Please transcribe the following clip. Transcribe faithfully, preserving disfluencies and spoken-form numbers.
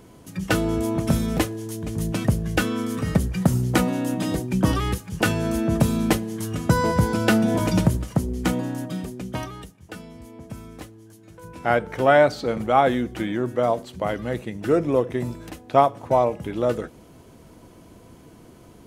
Add class and value to your belts by making good-looking, top-quality leather.